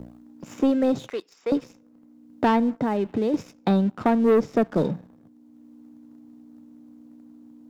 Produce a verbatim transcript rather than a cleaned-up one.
Simei Street six, Tan Thai Place and Conway Circle.